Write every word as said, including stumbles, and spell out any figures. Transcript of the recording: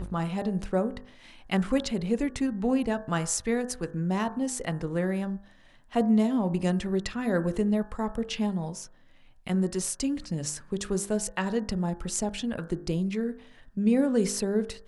of my head and throat, and which had hitherto buoyed up my spirits with madness and delirium, had now begun to retire within their proper channels, and the distinctness which was thus added to my perception of the danger merely served